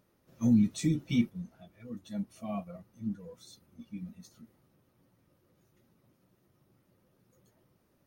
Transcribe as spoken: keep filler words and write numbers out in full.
Only two people have ever jumped farther indoors in human history.